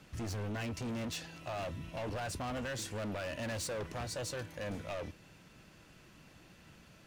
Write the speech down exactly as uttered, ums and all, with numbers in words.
These are the nineteen inch uh, all-glass monitors run by an N S O processor, and uh,